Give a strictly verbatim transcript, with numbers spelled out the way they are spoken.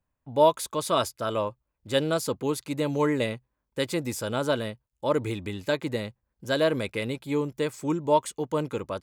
box कसो आसतालो जेन्ना सपोज कितें मोडलें तेचें दिसना जालें ऑर भिलभिलता कितें जाल्यार मॅकॅनीक येवन तें फूल बॉक्स ओपन करपाचो